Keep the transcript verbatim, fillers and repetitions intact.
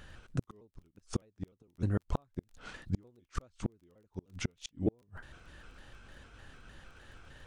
The girl put it beside the other in her pocket, the only trustworthy article of dress she wore.